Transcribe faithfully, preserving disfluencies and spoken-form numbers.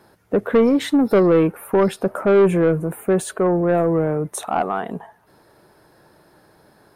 The creation of the lake forced the closure of the Frisco Railroad tie line.